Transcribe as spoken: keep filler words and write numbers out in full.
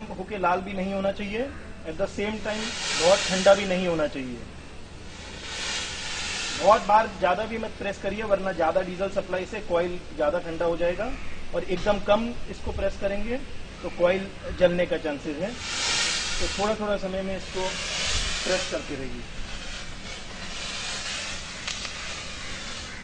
होके लाल भी नहीं होना चाहिए, एट द सेम टाइम बहुत ठंडा भी नहीं होना चाहिए। बहुत बार ज्यादा भी मत प्रेस करिए, वरना ज्यादा डीजल सप्लाई से कॉइल ज्यादा ठंडा हो जाएगा, और एकदम कम इसको प्रेस करेंगे तो कॉइल जलने का चांसेस है। तो थोड़ा थोड़ा समय में इसको प्रेस करते रहिए।